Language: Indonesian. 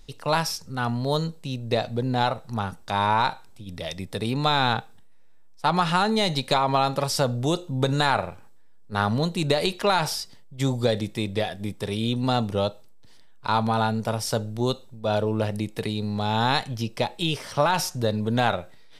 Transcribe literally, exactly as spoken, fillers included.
ikhlas namun tidak benar, maka tidak diterima. Sama halnya jika amalan tersebut benar namun tidak ikhlas, juga tidak diterima, bro. Amalan tersebut barulah diterima jika ikhlas dan benar.